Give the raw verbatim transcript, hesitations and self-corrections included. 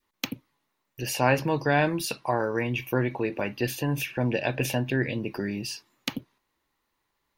The seismograms are arranged vertically by distance from the epicenter in degrees.